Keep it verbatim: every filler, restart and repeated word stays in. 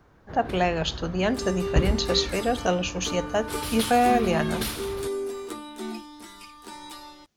Aplega estudiants de diferents esferes de la societat israeliana.